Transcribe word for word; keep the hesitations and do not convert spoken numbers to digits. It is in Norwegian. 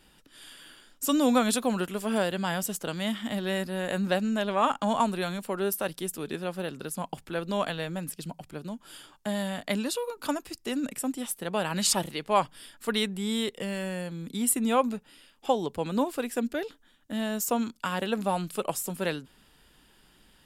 Så noen ganger så kommer du til å få høre meg og søstera mi, eller en venn, eller hva. Og andre ganger får du sterke historier fra foreldre som har opplevd noe, eller mennesker som har opplevd noe. Eh, eller så kan jeg putte inn ikke sant, gjester jeg bare er nysgjerrig på. Fordi de eh, i sin jobb holder på med noe, for eksempel, eh, som er relevant for oss som foreldre.